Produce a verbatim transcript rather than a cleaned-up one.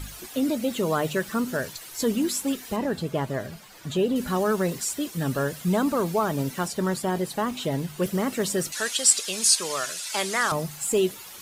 Individualize your comfort so you sleep better together. J D Power ranks Sleep Number number one in customer satisfaction with mattresses purchased in-store. And now, save